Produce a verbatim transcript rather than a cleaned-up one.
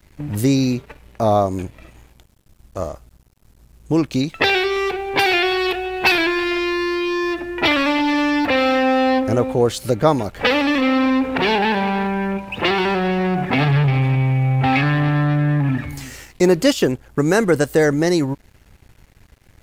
the um, uh, mulki, and of course the gamak. In addition, remember that there are many